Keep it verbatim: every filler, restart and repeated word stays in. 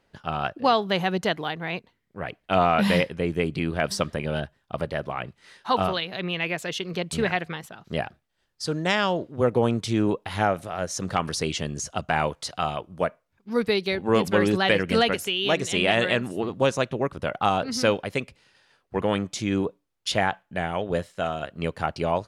Uh, well, they have a deadline, right? Right. Uh, they, they they do have something of a of a deadline. Hopefully. Uh, I mean, I guess I shouldn't get too yeah. ahead of myself. Yeah. So now we're going to have uh, some conversations about uh, what Ruth Bader Ginsburg's Ruth Bader Ginsburg's legacy, legacy, and, and, and what it's like to work with her. Uh, mm-hmm. So I think we're going to chat now with uh, Neil Katyal.